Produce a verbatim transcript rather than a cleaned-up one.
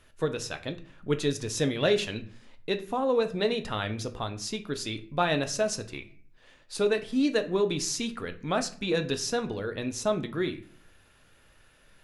For the second, which is dissimulation, it followeth many times upon secrecy by a necessity, so that he that will be secret must be a dissembler in some degree.